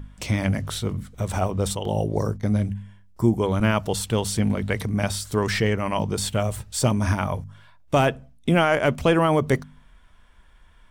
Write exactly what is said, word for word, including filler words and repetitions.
mechanics of, of how this will all work. And then Google and Apple still seem like they can mess, throw shade on all this stuff somehow. But, you know, I, I played around with Bitcoin.